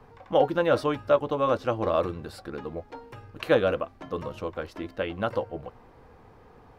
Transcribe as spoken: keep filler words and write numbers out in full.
まあ、沖縄にはそういった言葉がちらほらあるんですけれども、機会があればどんどん紹介していきたいなと思い